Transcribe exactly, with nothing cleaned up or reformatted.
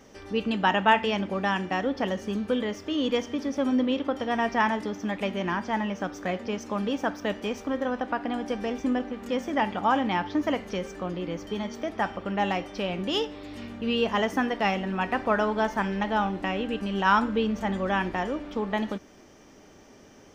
వీటిని బరబాటి అని కూడా అంటారు. చాలా సింపుల్ రెసిపీ. ఈ రెసిపీ చూసే ముందు మీరు కొత్తగా నా ఛానల్ చూస్తున్నట్లయితే నా ఛానల్ని సబ్స్క్రైబ్ చేసుకోండి. సబ్స్క్రైబ్ చేసుకున్న తర్వాత పక్కనే వచ్చే బెల్ సింబల్ క్లిక్ చేసి దాంట్లో ఆల్ అనే ఆప్షన్ సెలెక్ట్ చేసుకోండి. రెసిపీ నచ్చితే తప్పకుండా లైక్ చేయండి. ఇవి అలసందకాయలు అనమాట. పొడవుగా సన్నగా ఉంటాయి. వీటిని లాంగ్ బీన్స్ అని కూడా అంటారు. చూడడానికి